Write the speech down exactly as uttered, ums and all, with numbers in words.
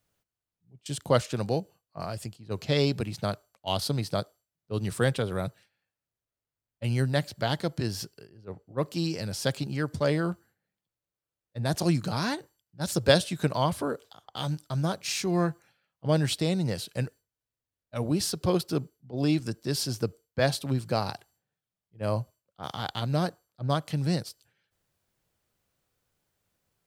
which is questionable. Uh, I think he's okay, but he's not awesome. He's not building your franchise around. And your next backup is, is a rookie and a second-year player, and that's all you got? That's the best you can offer? I'm I'm not sure I'm understanding this. And are we supposed to believe that this is the best we've got? You know, I, I'm not I'm not convinced.